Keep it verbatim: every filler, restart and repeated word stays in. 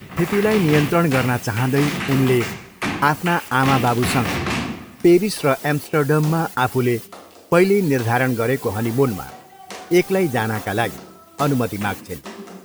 स्थितिलाई नियन्त्रण गर्न चाहँदै उनले आफ्ना आमा बाबुसँग पेरिस र एम्स्टर्डममा आफूले पहिले निर्धारण गरेको हनिमुनमा एक्लै जानका लागि अनुमति माग्छिन्।